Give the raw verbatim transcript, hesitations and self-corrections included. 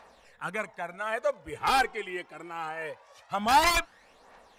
अगर करना है तो बिहार के लिए करना है। हमारे